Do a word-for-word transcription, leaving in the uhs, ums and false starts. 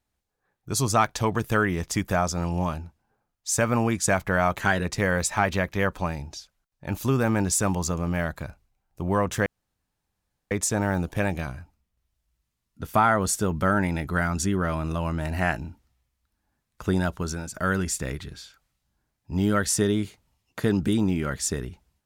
This was October thirtieth, two thousand one, seven weeks after al-Qaeda terrorists hijacked airplanes and flew them into symbols of America, the World Trade Center and the Pentagon. The fire was still burning at Ground Zero in Lower Manhattan. Cleanup was in its early stages. New York City couldn't be New York City